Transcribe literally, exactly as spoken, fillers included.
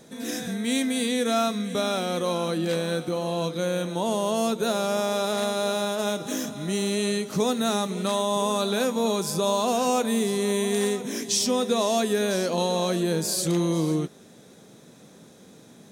میمیرم برای داغ مادر، میکنم ناله و زاری، شدای آی سود